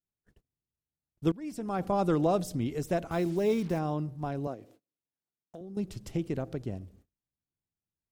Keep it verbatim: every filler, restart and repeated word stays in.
The reason my Father loves me is that I lay down my life, only to take it up again.